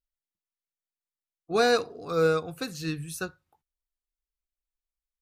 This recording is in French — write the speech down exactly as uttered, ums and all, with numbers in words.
Ouais, euh, en fait, j'ai vu ça.